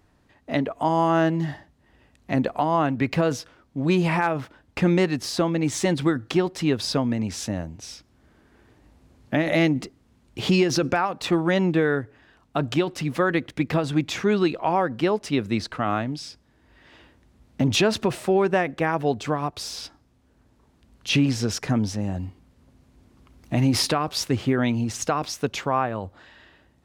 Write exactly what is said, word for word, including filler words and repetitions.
and on and on, because we have committed so many sins. We're guilty of so many sins. And he is about to render a guilty verdict because we truly are guilty of these crimes. And just before that gavel drops, Jesus comes in and he stops the hearing. He stops the trial.